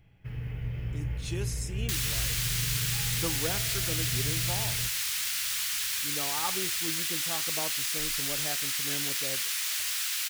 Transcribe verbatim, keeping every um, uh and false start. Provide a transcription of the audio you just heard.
It just seems like the refs are going to get involved. You know, obviously you can talk about the Saints and what happened to them with that